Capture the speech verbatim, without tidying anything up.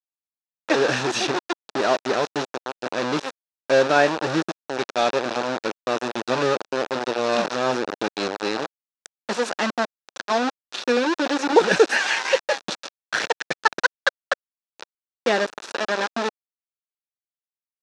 die, die Autos ein nicht. Äh, nein, hier sitzen wir gerade und haben quasi die Sonne vor unserer Nase untergehen sehen. Es ist einfach traumschön, würde sie machen. Ja, das ist äh,